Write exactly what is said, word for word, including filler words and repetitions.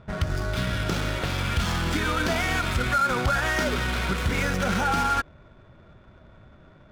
You live to run away, but fears the heart.